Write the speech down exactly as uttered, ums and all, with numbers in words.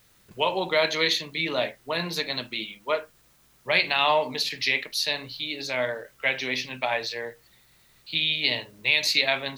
what will graduation be like? When's it going to be? What? Right now, Mister Jacobson, he is our graduation advisor. He and Nancy Evans,